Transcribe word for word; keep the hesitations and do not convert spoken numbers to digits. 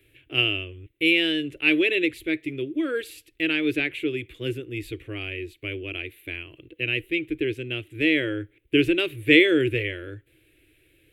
Um, and I went in expecting the worst, and I was actually pleasantly surprised by what I found. And I think that there's enough there. There's enough there there